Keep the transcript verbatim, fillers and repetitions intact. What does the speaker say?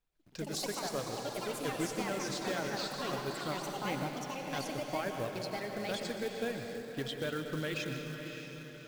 To the sixth level, if we can know the status of the Trump king at the five level, that's a good thing. Gives better information.